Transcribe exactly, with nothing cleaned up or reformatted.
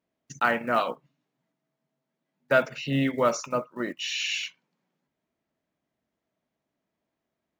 I know that he was not rich.